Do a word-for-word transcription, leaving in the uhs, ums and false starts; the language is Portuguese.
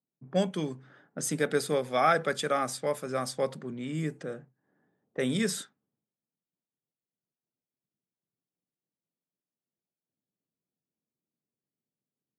O ponto, assim, que a pessoa vai para tirar umas fotos, fazer umas fotos bonita, tem isso?